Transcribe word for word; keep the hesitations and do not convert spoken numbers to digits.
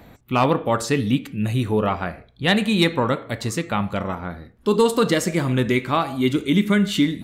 Flower pot से leak नहीं हो रहा है, यानी कि ये प्रोडक्ट अच्छे से काम कर रहा है। तो दोस्तों जैसे कि हमने देखा, ये जो एलिफेंट शील्ड